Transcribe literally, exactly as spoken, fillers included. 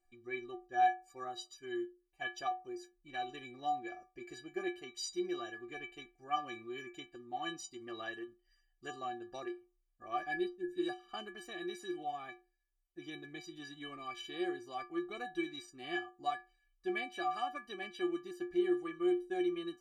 be looked at for us to catch up with, you know, living longer, because we've got to keep stimulated, we've got to keep growing, we've got to keep the mind stimulated, let alone the body, right? And this is one hundred percent, and this is why, again, the messages that you and I share is like, we've got to do this now. Like, dementia, half of dementia would disappear if we moved thirty minutes